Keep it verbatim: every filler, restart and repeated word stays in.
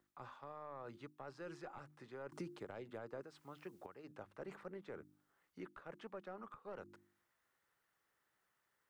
آہا یہ پزر زِ اتھ تجارتی کرایہ جائیدادس منٛز چھُ گۄڈے دفترٕکۍ فرنیچر، یہ خرچہٕ بچاونُک حٲرت.